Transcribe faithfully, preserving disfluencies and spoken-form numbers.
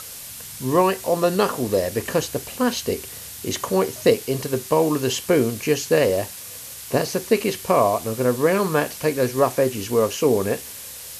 right on the knuckle there, because the plastic is quite thick into the bowl of the spoon just there. That's the thickest part, and I'm going to round that to take those rough edges where I've sawn it,